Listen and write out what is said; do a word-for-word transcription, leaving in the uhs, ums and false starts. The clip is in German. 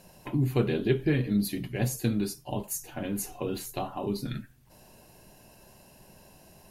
Ufer der Lippe im Südwesten des Ortsteils Holsterhausen.